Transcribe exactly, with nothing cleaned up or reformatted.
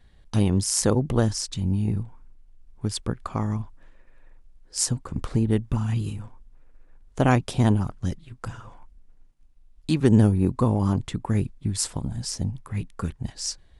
"I am so blessed in you," whispered Carl, "so completed by you, that I cannot let you go, even though you go on to great usefulness and great goodness."